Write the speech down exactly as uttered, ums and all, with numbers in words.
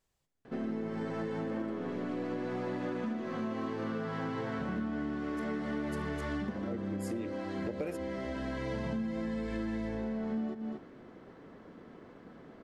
Claro que sí. ¿Te parece?